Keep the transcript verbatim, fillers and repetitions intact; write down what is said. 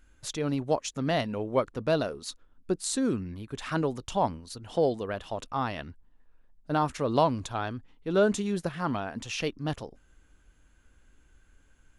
He only watched the men or worked the bellows, but soon he could handle the tongs and haul the red-hot iron. And after a long time, he learned to use the hammer and to shape metal.